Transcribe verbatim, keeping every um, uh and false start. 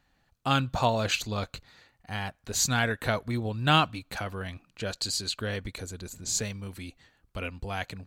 unpolished look at the Snyder Cut. We will not be covering Justice is Gray because it is the same movie, but in black and